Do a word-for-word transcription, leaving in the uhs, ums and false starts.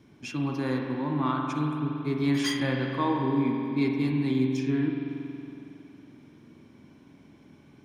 生活在罗马真空不列颠时代的高卢与不列颠的一支